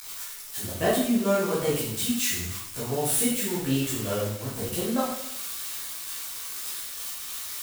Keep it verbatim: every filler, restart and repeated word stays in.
And the better you learn what they can teach you, the more fit you will be to learn what they cannot.